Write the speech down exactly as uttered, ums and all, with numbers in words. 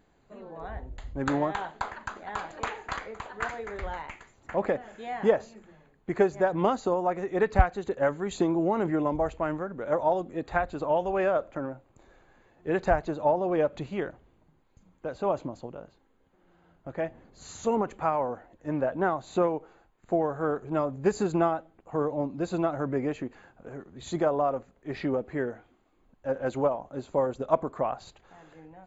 Maybe one. Maybe one? Yeah, yeah. It's, it's really relaxed. Okay. Yeah. Yes. Because yeah. that muscle, like it attaches to every single one of your lumbar spine vertebrae. All, it attaches all the way up. Turn around. It attaches all the way up to here. That psoas muscle does. Okay? So much power in that. Now, so for her, now this is not her own, this is not her big issue. She got a lot of issue up here as well, as far as the upper cross.